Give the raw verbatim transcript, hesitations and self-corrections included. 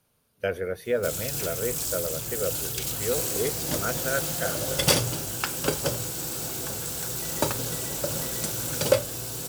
Desgraciadament, la resta de la seva producció és massa escassa.